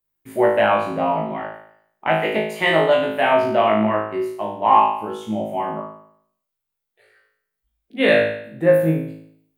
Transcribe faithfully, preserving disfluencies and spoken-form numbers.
four thousand dollar mark. I think a ten thousand dollars, eleven thousand dollar mark is a lot for a small farmer. Yeah, definitely